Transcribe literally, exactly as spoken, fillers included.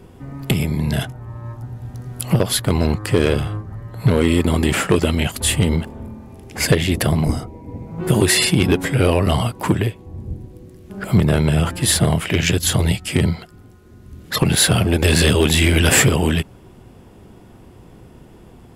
Hymne. Lorsque mon cœur, noyé dans des flots d'amertume, s'agite en moi, de roussis et de pleurs lents à couler, comme une mer qui s'enfle et jette son écume, sur le sable désert odieux la fait rouler.